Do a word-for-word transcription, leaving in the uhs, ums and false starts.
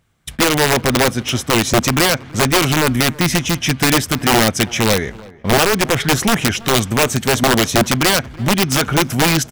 С первого по двадцать шестое сентября задержано две тысячи четыреста тринадцать человек. В народе пошли слухи, что с двадцать восьмого сентября будет закрыт выезд